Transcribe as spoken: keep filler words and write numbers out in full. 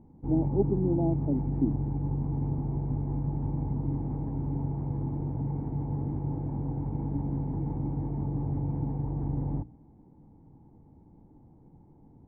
Now open your mouth and speak.